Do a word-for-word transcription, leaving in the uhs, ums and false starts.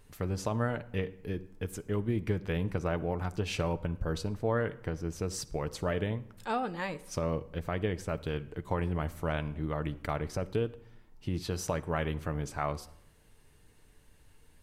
for this summer, it, it it's it will be a good thing because I won't have to show up in person for it because it's just sports writing. Oh, nice. So if I get accepted, according to my friend who already got accepted, he's just like writing from his house.